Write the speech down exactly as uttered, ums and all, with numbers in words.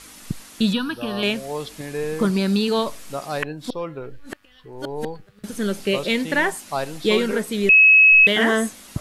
Y yo me quedé con mi amigo so, en los que entras y hay un recibidor